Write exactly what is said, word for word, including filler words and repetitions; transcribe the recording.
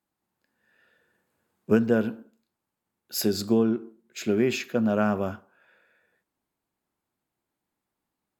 Vendar se zgolj človeška narava